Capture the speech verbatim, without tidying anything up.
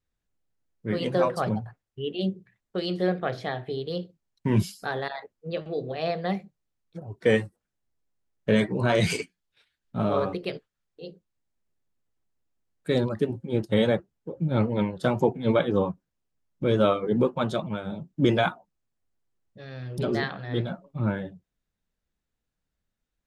Cô Về intern in-house khỏi mà. trả phí đi. Cô intern khỏi trả phí đi. Ừ. Bảo là nhiệm vụ của em đấy. Ok, cái này cũng hay. Rồi Ờ, tiết kiệm phí. ok, mà tiếp như thế này cũng là là trang phục như vậy rồi. Bây giờ cái bước quan trọng là biên đạo, Ừ, đạo biên diễn, đạo biên này. đạo này.